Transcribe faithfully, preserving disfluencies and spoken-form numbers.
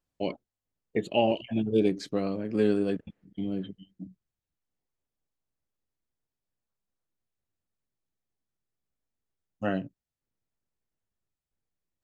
Or it's all analytics, bro. Like literally, like simulation. Right.